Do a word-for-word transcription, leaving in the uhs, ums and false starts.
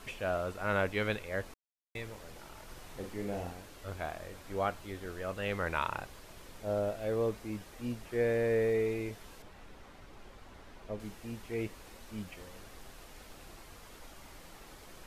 shows. I don't know. Do you have an air name or not? I do not. Okay. Do you want to use your real name or not? Uh, I will be D J. I'll be D J C J.